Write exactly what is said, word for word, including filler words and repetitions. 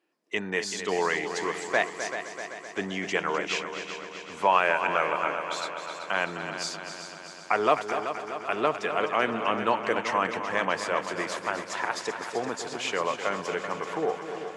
in this story to affect the new generation via Enola Holmes. And I loved it. I loved it. I, I'm, I'm not going to try and compare myself to these fantastic performances of Sherlock Holmes that have come before.